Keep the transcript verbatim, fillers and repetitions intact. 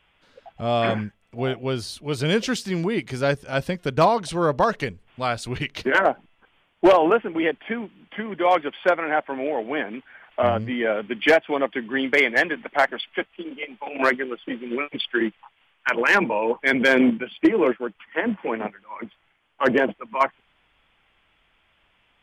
um, was was an interesting week because I th- I think the dogs were a barking last week. Yeah. Well, listen, we had two two dogs of seven and a half or more win. Uh, mm-hmm. The uh, the Jets went up to Green Bay and ended the Packers' fifteen-game home regular season winning streak at Lambeau, and then the Steelers were ten-point underdogs against the Bucs.